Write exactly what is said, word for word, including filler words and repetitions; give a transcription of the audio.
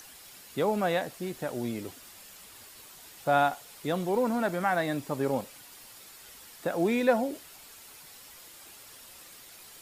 يوم يأتي تأويله. فينظرون هنا بمعنى ينتظرون تأويله،